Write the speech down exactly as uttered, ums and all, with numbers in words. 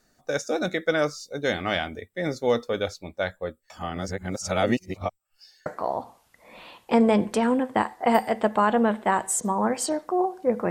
De ez tulajdonképpen ez egy olyan ajándékpénz volt, hogy azt mondták, hogy ha ezeken a ráviszik. And then down of that, uh, at the bottom of that smaller circle, you're going